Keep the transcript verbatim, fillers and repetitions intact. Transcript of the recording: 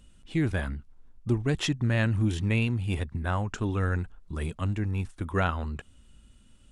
Here, then, the wretched man whose name he had now to learn lay underneath the ground,